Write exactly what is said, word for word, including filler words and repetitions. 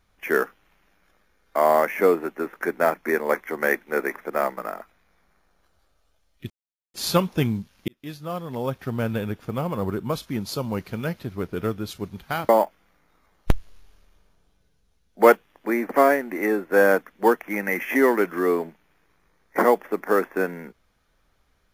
Sure. Uh, shows that this could not be an electromagnetic phenomenon. It's something, it is not an electromagnetic phenomenon, but it must be in some way connected with it, or this wouldn't happen. Well, what we find is that working in a shielded room helps the person